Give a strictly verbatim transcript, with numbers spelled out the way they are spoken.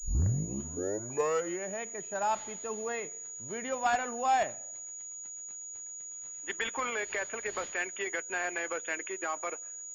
मामला ये है कि शराब पीते हुए वीडियो वायरल हुआ है। जी बिल्कुल, कैथल के बस स्टैंड की घटना है, नए बस स्टैंड की, जहां पर